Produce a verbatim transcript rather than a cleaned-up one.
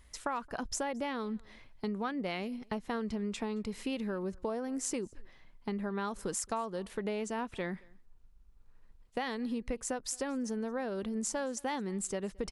frock upside down, and one day I found him trying to feed her with boiling soup, and her mouth was scalded for days after. Then he picks up stones in the road and sows them instead of potatoes.